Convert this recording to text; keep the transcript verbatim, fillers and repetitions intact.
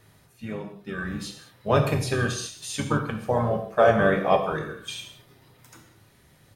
field theories, one considers superconformal primary operators.